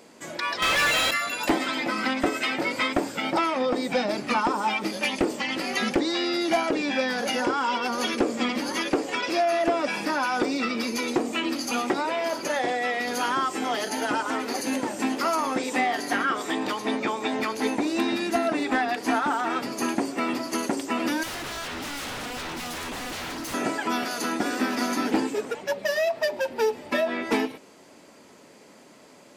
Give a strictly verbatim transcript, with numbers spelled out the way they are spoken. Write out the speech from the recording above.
Oh, libertad, vida, libertad. Quiero salir, no me abre la puerta. Oh, libertad, miñón, miñón, miñón de vida, libertad.